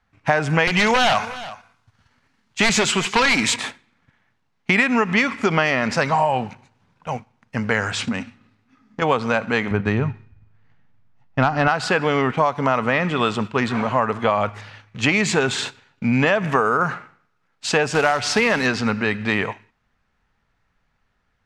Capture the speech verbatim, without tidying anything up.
has made you well. Jesus was pleased. He didn't rebuke the man saying, oh, don't embarrass me. It wasn't that big of a deal. And I, and I said when we were talking about evangelism, pleasing the heart of God, Jesus never says that our sin isn't a big deal.